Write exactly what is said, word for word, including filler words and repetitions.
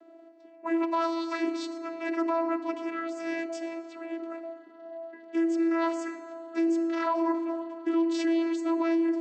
We will now reach the Megaball Replicator Z eighteen three D printer. It's massive, it's powerful, it'll change the way you